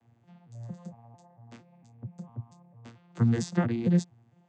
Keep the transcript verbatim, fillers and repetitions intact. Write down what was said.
From this study it is